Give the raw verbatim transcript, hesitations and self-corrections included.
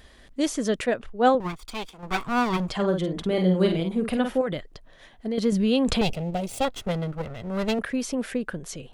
This is a trip well worth taking by all intelligent men and women who can afford it, and it is being taken by such men and women with increasing frequency.